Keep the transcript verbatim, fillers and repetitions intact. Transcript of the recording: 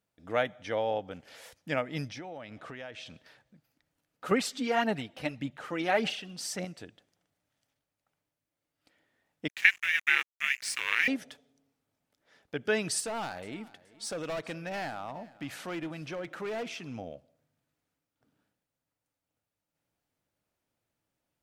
a great job and, you know, enjoying creation. Christianity can be creation-centered. It can be about being saved, but being saved so that I can now be free to enjoy creation more.